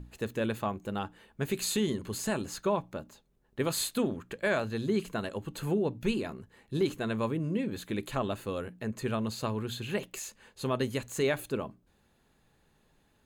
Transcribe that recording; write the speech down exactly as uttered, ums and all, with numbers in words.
efter elefanterna, men fick syn på sällskapet. Det var stort, ödleliknande och på två ben, liknande vad vi nu skulle kalla för en Tyrannosaurus rex som hade gett sig efter dem.